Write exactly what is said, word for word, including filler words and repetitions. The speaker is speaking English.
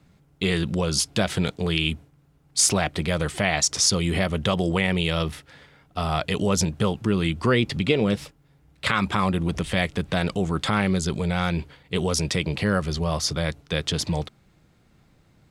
it was definitely slapped together fast. So you have a double whammy of uh, it wasn't built really great to begin with, compounded with the fact that then over time as it went on, it wasn't taken care of as well. So that, that just multiplied.